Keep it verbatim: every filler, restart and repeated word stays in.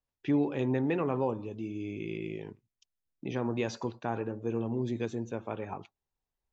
più e nemmeno la voglia di, diciamo, di ascoltare davvero la musica senza fare altro.